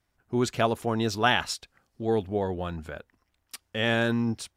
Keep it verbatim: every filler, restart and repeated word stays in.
who was California's last World War One vet. And